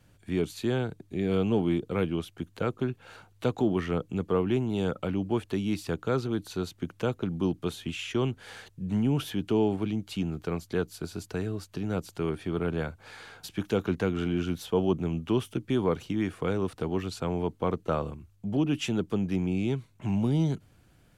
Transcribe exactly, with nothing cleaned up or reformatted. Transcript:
версия, новый радиоспектакль такого же направления «А любовь-то есть». Оказывается, спектакль был посвящен Дню Святого Валентина. Трансляция состоялась тринадцатого февраля. Спектакль также лежит в свободном доступе в архиве файлов того же самого портала. Будучи на пандемии, мы